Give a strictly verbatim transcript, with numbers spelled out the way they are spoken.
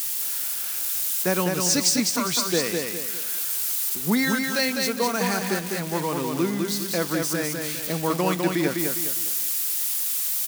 that on that the sixty-first day, weird, weird things, things are going to happen, happen and we're going to lose everything, and we're going to be a